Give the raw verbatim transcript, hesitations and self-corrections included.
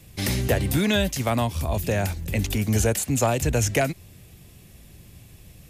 Ja, die Bühne, die war noch auf der entgegengesetzten Seite. Das Ganze